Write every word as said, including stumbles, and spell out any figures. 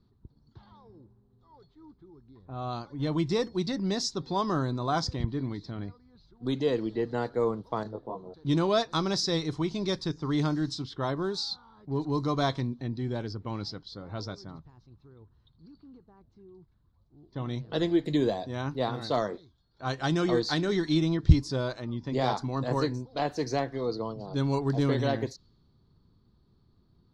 Oh, it's you two again. Uh, yeah, we did. We did miss the plumber in the last game, didn't we, Tony? We did. We did not go and find the plumber. You know what? I'm gonna say if we can get to three hundred subscribers, we'll we'll go back and, and do that as a bonus episode. How's that sound? Tony? I think we can do that. Yeah. Yeah. All I'm right. sorry. I, I know you're. I, was, I know you're eating your pizza, and you think yeah, that's more important. That's, ex that's exactly what was going on. Than what we're I doing here. I could